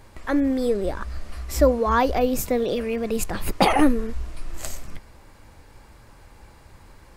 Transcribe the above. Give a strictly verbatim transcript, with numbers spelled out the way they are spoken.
Amelia. So why are you stealing everybody's stuff?